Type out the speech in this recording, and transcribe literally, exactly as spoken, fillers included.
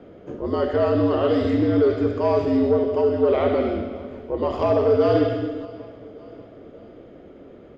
وما كانوا عليه من الاعتقاد والقول والعمل وما خالف ذلك